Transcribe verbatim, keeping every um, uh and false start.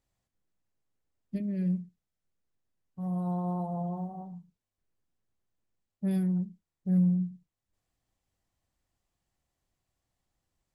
うん。ああ、うん、うん。